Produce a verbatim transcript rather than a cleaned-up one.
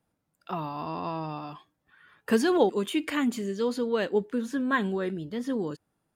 哦，可是我我去看其实都是为我不是漫威迷，但是我